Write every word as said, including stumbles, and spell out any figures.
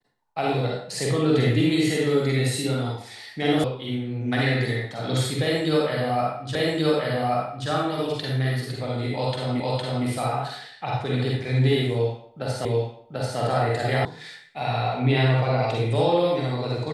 Allora, secondo te, dimmi se devo dire sì o no, mi hanno in maniera diretta, lo stipendio era, stipendio era già una volta e mezzo, ti parlo di otto anni, otto anni fa, a quello che prendevo da, stato, da statale italiano. Uh, mi hanno pagato il volo, mi hanno pagato il